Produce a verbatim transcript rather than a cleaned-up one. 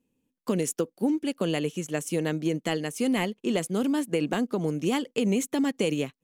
Con esto cumple con la legislación ambiental nacional y las normas del Banco Mundial en esta materia.